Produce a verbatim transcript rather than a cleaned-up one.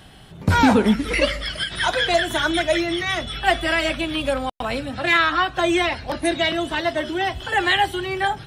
अभी मेरे सामने कही इनने। अरे तेरा यकीन नहीं करूँगा भाई मैं। अरे हाँ कही है और फिर कह रही हूँ साले कटुए। अरे मैंने सुनी ना।